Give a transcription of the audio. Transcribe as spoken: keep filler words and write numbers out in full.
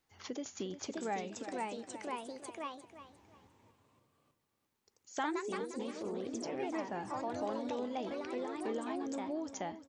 for the seed to grow. Some seeds may fall into a river, pond or lake, relying on the water